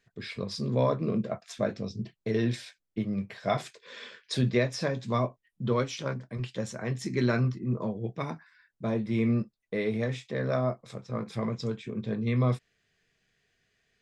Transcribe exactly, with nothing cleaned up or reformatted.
beschlossen worden und ab zweitausendelf in Kraft. Zu der Zeit war Deutschland eigentlich das einzige Land in Europa, bei dem Hersteller, pharmazeutische Unternehmer